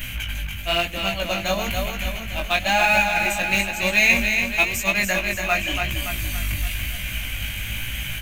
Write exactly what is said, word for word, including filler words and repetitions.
uh, Demang Lebak Daun uh, pada hari Senin sore, Kamis sore dan Kamis pagi.